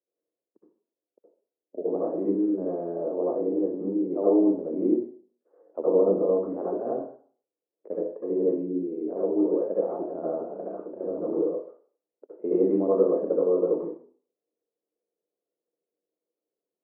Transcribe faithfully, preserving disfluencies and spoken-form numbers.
وبعدين آه، وبعدين يا زميلي أول ما جيت أولا ضربني علقة. كانت هي دي أول وآخر علقة أنا أخدتها من أبويا أصلا. هي دي المرة الوحيدة اللي هو ضربني.